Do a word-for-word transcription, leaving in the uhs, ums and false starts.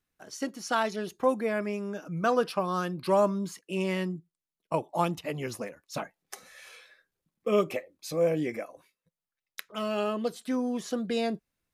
synthesizers, programming, Mellotron, drums, and, oh, on ten years later. Sorry. Okay, so there you go. Um, let's do some band